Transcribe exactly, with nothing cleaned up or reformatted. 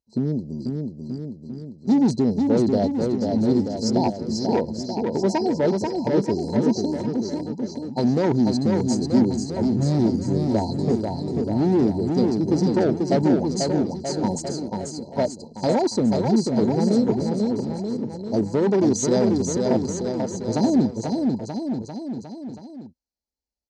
He was doing he very was bad, very bad, very bad stuff. Stop, stop. But was I right? Was I right? I know he was convinced that he was a really, really bad, really good things because he told everyone, everyone, constantly. But I also know he was hurting my neighbors. I verbally assailed him. Was I any? Was I any? Was I any? Was I any? Was I any?